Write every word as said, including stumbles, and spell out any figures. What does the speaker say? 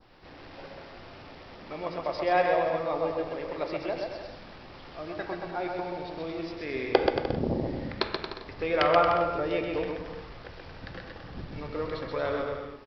Vamos a pasear y vamos a dar una vuelta por ahí por las islas. Ahorita con el iPhone estoy, este, estoy grabando el trayecto. No creo que se pueda ver